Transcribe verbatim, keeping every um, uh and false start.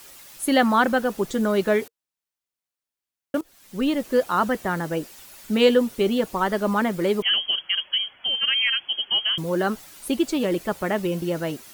சில மார்பக புற்றுநோய்கள் உயிருக்கு ஆபத்தானவை, மேலும் பெரிய பாதகமான விளைவுகள் மூலம் சிகிச்சை அளிக்கப்பட வேண்டியவை.